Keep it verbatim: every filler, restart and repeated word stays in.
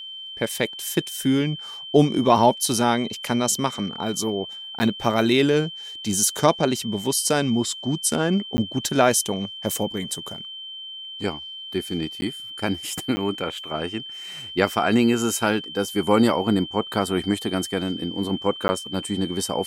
perfekt fit fühlen, um überhaupt zu sagen, ich kann das machen. Also eine Parallele, dieses körperliche Bewusstsein muss gut sein, um gute Leistungen hervorbringen zu können. Ja, definitiv, kann ich nur unterstreichen. Ja, vor allen Dingen ist es halt, dass wir wollen ja auch in dem Podcast, oder ich möchte ganz gerne in unserem Podcast natürlich eine gewisse Aufmerksamkeit